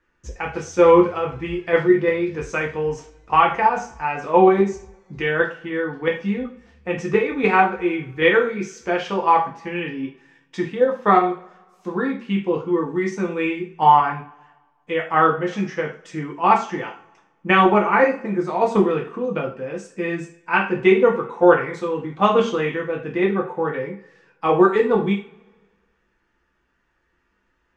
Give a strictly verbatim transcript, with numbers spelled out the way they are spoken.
This episode of the Everyday Disciples podcast. As always, Derek here with you. And today we have a very special opportunity to hear from three people who were recently on a, our mission trip to Austria. Now, what I think is also really cool about this is at the date of recording, so it'll be published later, but at the date of recording, uh, we're in the week